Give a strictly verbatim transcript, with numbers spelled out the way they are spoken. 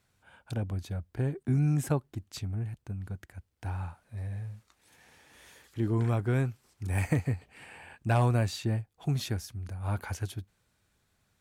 할아버지 앞에 응석 기침을 했던 것 같다. 네. 그리고 음악은 네 나훈아 씨의 홍시였습니다. 아, 가사 좋,